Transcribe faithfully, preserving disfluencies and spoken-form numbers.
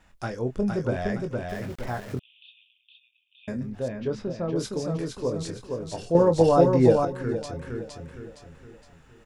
I opened the I bag, opened the bag, and packed the and then, just as I was going to close it, a horrible idea occurred to me.